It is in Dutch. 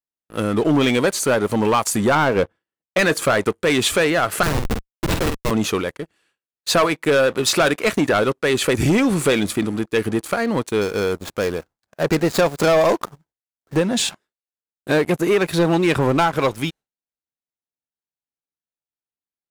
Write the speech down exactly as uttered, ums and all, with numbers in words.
uh, de onderlinge wedstrijden van de laatste jaren en het feit dat P S V, ja, fijn, gewoon niet zo lekker. Zou ik, uh, sluit ik echt niet uit dat P S V het heel vervelend vindt om dit tegen dit Feyenoord uh, uh, te spelen. Heb je dit zelfvertrouwen ook, Dennis? Uh, ik heb er eerlijk gezegd nog niet echt over nagedacht wie